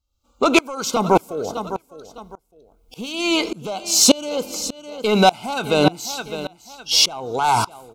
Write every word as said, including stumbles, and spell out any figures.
Look at verse number four. Number four. He that sitteth in the heavens shall laugh.